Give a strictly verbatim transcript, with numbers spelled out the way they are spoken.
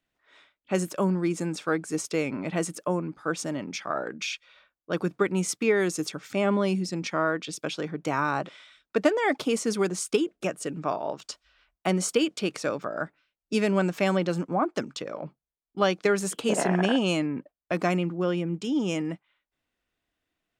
has its own reasons for existing. It has its own person in charge. Like with Britney Spears, it's her family who's in charge, especially her dad. But then there are cases where the state gets involved and the state takes over, even when the family doesn't want them to. Like there was this case yeah. in Maine, a guy named William Dean,